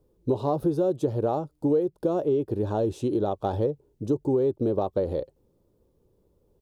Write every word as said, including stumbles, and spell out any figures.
محافظہ Jahra Kuwait کا ایک رہائشی علاقہ ہے جو کویت میں واقع ہے۔